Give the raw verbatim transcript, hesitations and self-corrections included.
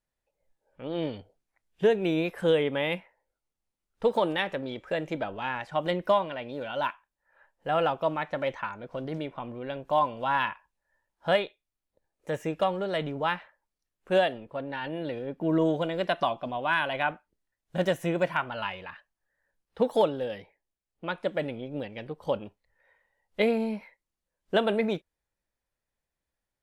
อืมเรื่องนี้เคยไหมทุกคนน่าจะมีเพื่อนที่แบบว่าชอบเล่นกล้องอะไรอย่างนี้อยู่แล้วล่ะแล้วเราก็มักจะไปถามไอ้คนที่มีความรู้เรื่องกล้องว่าเฮ้ยจะซื้อกล้องรุ่นอะไรดีวะเพื่อนคนนั้นหรือกูรูคนนั้นก็จะตอบกลับมาว่าอะไรครับแล้วจะซื้อไปทำอะไรล่ะทุกคนเลยมักจะเป็นอย่างนี้เหมือนกันทุกคนเอ๊ะแล้วมันไม่มี